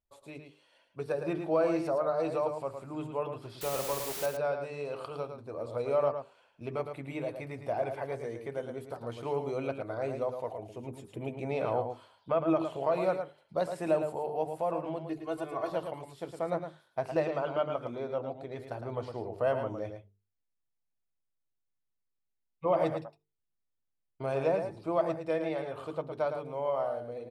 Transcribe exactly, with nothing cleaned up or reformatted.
بتقدير كويس، او انا عايز اوفر فلوس برضو في الشهر برضو كذا. دي خطط بتبقى صغيره لباب كبير. اكيد انت عارف حاجه زي كده، اللي بيفتح مشروع بيقول لك انا عايز اوفر خمسمية ستمية جنيه، اهو مبلغ صغير، بس لو وفره لمده مثلا عشرة خمستاشر سنه هتلاقي مع المبلغ اللي يقدر ممكن يفتح بيه مشروعه. فاهم ولا ايه؟ في واحد، ما هي لازم في واحد تاني يعني الخطط بتاعته ان هو